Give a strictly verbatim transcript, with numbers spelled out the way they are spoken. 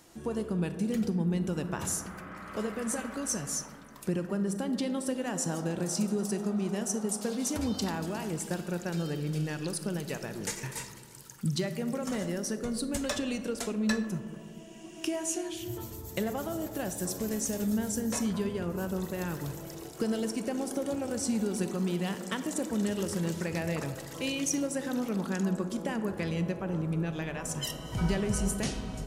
puede convertir en tu momento de paz o de pensar cosas. Pero cuando están llenos de grasa o de residuos de comida, se desperdicia mucha agua al estar tratando de eliminarlos con la llave abierta, ya que en promedio se consumen ocho litros por minuto. ¿Qué hacer? El lavado de trastes puede ser más sencillo y ahorrador de agua. Cuando les quitamos todos los residuos de comida antes de ponerlos en el fregadero, y si los dejamos remojando en poquita agua caliente para eliminar la grasa. ¿Ya lo hiciste?